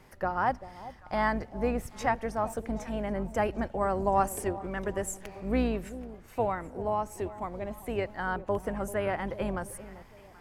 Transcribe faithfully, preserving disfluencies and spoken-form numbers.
God. And these chapters also contain an indictment or a lawsuit. Remember this Reeve form, lawsuit form. We're going to see it uh, both in Hosea and Amos.